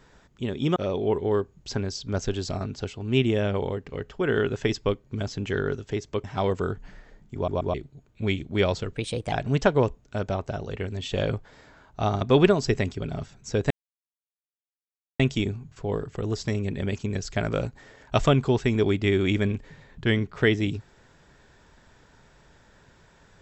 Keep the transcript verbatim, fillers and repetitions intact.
you know, email uh, or, or send us messages on social media or, or Twitter, the Facebook Messenger, the Facebook, however you want. We, we also appreciate that. And we talk about, about that later in the show. Uh, but we don't say thank you enough. So thank, thank you for, for listening and, and making this kind of a, a fun, cool thing that we do, even doing crazy